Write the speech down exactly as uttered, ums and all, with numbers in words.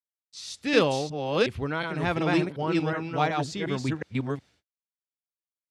Still, if we're not going to have an elite one wideout receiver, we